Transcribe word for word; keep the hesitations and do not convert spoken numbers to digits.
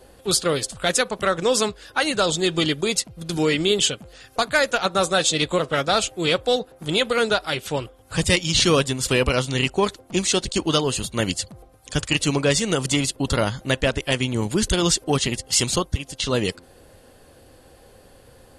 устройств, хотя по прогнозам они должны были быть вдвое меньше. Пока это однозначный рекорд продаж у Apple вне бренда iPhone. Хотя еще один своеобразный рекорд им все-таки удалось установить. К открытию магазина в девять утра на Пятой авеню выстроилась очередь в семьсот тридцать человек.